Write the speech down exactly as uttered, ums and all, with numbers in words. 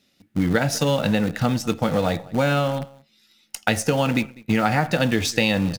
we wrestle, and then it comes to the point where like, well, I still want to be, you know, I have to understand